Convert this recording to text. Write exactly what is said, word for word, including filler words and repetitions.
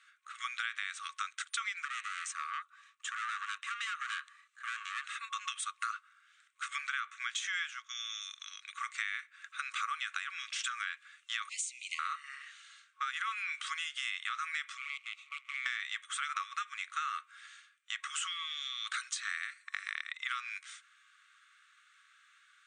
그분들에 대해서 어떤 특정인들에 대해서 조롱하거나 폄훼하거나 그런 일은 한 번도 없었다. 그분들의 아픔을 치유해주고 그렇게 한 발언이었다. 이런 주장을 이어갔습니다. 어, 이런 분위기, 여당 내 분위기의 목소리가 나오다 보니까 이 보수 단체 이런